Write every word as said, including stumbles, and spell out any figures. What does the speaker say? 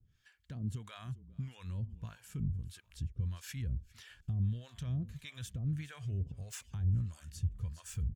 Dann sogar nur noch bei fünfundsiebzig Komma vier. Am Montag ging es dann wieder hoch auf einundneunzig Komma fünf.